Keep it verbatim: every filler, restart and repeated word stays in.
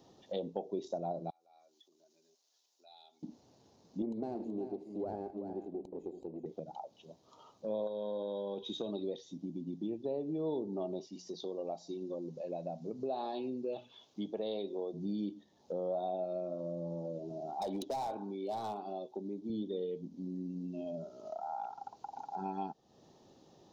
È un po' questa la, la, la, la, l'immagine che si ha invece del processo di reperaggio. Uh, ci sono diversi tipi di peer review, non esiste solo la single e la double blind. Vi prego di uh, aiutarmi a, come dire, mh, a, a